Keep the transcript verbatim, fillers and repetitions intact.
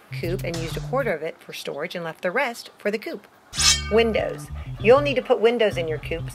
coop and used a quarter of it for storage and left the rest for the coop. Windows. You'll need to put windows in your coops